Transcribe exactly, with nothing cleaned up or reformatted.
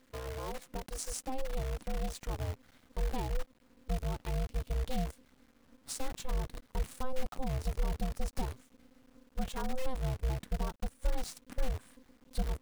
life, but to sustain him through his trouble, and then, with what aid he can give, search out and find the cause of my daughter's death, which I will never admit without the first proof to have